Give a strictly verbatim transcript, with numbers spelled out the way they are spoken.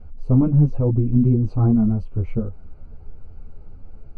Someone has held the Indian sign on us for sure.